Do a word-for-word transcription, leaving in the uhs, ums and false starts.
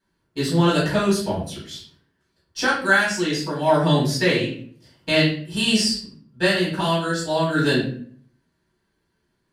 is one of the co-sponsors. Chuck Grassley is from our home state, and he's been in Congress longer than